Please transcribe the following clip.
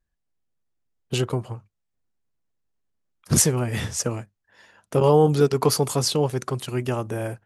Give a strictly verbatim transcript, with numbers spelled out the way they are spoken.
Je comprends. C'est vrai, c'est vrai. T'as vraiment besoin de concentration en fait quand tu regardes. euh,